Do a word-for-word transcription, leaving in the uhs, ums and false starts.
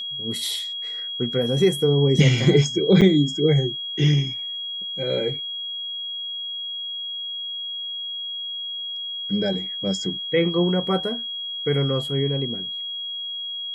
Uy, uy, pero eso sí estuvo muy cerca. Estuvo ahí, estuvo ahí. Ay, dale, vas tú. Tengo una pata, pero no soy un animal.